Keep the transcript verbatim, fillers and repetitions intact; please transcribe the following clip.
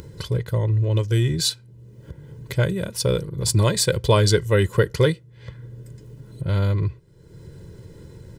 click on one of these. Okay, yeah, so that's nice. It applies it very quickly. Um,